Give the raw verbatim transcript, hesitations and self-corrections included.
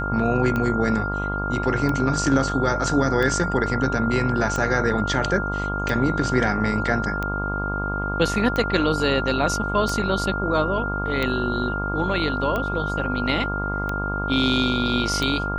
Muy, muy bueno. Y por ejemplo, no sé si lo has jugado, has jugado ese, por ejemplo, también la saga de Uncharted, que a mí, pues mira, me encanta. Pues fíjate que los de The Last of Us sí los he jugado, el uno y el dos los terminé y sí,